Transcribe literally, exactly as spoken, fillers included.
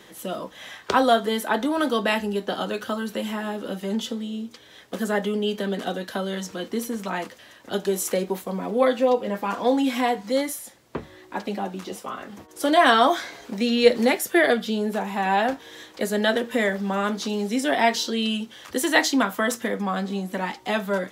So I love this. I do want to go back and get the other colors they have eventually, because I do need them in other colors, but this is like a good staple for my wardrobe, and if I only had this, I think I'll be just fine. So now the next pair of jeans I have is another pair of mom jeans. These are actually, this is actually my first pair of mom jeans that I ever,